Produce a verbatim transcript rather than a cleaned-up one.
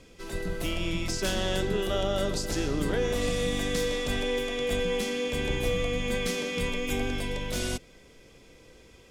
Peace and love still reign.